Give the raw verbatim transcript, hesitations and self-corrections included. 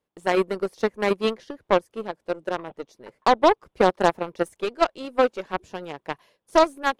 za jednego z trzech największych polskich aktorów dramatycznych, obok Piotra Franceskiego i Wojciecha Przoniaka, co znaczy